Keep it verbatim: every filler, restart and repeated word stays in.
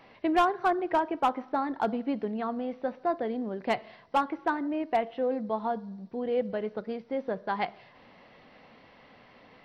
इमरान खान ने कहा कि पाकिस्तान अभी भी दुनिया में सस्ता तरीन मुल्क है। पाकिस्तान में पेट्रोल बहुत पूरे बरे सगीर से सस्ता है।